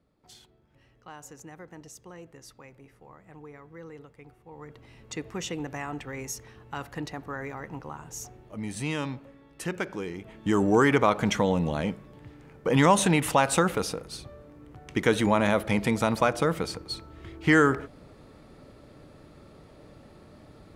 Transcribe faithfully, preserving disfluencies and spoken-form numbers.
Glass has never been displayed this way before, and we are really looking forward to pushing the boundaries of contemporary art in glass. A museum, typically, you're worried about controlling light, and you also need flat surfaces because you want to have paintings on flat surfaces. Here,